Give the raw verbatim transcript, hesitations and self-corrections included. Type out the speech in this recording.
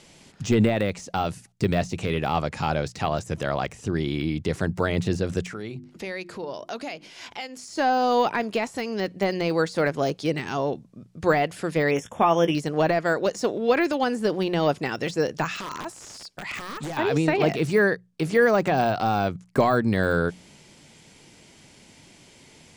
genetics of domesticated avocados tell us that there are like three different branches of the tree. Very cool. Okay. And so I'm guessing that then they were sort of like, you know, bred for various qualities and whatever. What, so what are the ones that we know of now? There's the, the Haas or Haas? Yeah, I mean, like it? if you're if you're like a, a gardener